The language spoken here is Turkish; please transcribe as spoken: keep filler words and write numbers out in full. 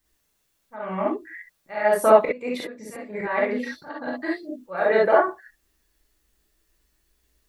Tamam. Eee, sohbet de çok güzel ilerliyor bu arada.